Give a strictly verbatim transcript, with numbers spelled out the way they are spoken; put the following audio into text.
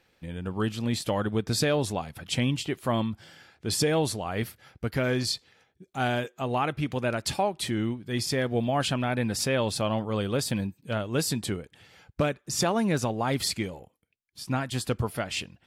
And it originally started with the sales life. I changed it from the sales life because uh, a lot of people that I talked to, they said, well, Marsh, I'm not into sales, so I don't really listen and uh, listen to it. But selling is a life skill. It's not just a profession.